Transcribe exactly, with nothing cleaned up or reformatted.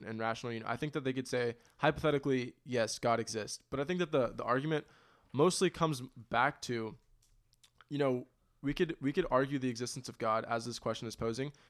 and rational. You know, I think that they could say hypothetically, yes, God exists, but I think that the the argument mostly comes back to, you know, we could we could argue the existence of God as this question is posing